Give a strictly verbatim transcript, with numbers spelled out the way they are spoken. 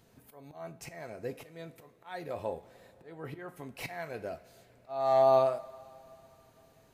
from Montana. They came in from Idaho. They were here from Canada. Uh,